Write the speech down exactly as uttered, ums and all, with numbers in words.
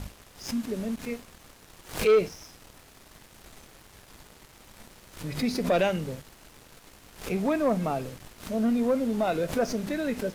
simplemente es. Me estoy separando. ¿Es bueno o es malo? No, no es ni bueno ni malo. ¿Es placentero o